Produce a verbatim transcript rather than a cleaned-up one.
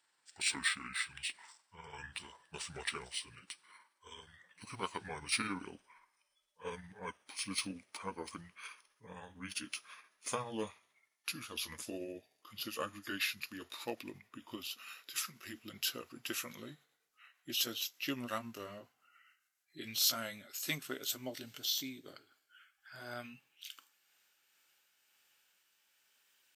associations, and uh, nothing much else in it. Um, looking back at my material, um, I put a little paragraph in, uh, read it. Fowler, two thousand four, considers aggregation to be a problem because different people interpret differently. It says Jim Rambo, in saying, think of it as a modelling placebo. Um,